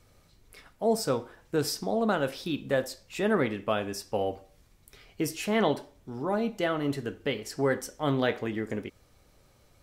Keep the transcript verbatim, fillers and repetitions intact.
Also, the small amount of heat that's generated by this bulb is channeled right down into the base, where it's unlikely you're going to be.